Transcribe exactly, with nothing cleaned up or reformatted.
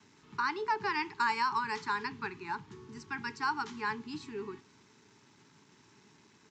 पानी का करंट आया और अचानक बढ़ गया, जिस पर बचाव अभियान भी शुरू हो